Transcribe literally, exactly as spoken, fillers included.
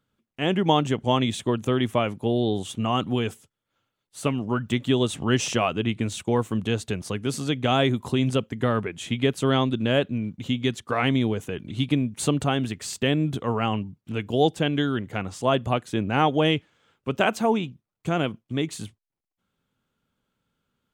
Andrew Mangiapane scored thirty-five goals, not with some ridiculous wrist shot that he can score from distance. Like, this is a guy who cleans up the garbage. He gets around the net and he gets grimy with it. He can sometimes extend around the goaltender and kind of slide pucks in that way, but that's how he kind of makes his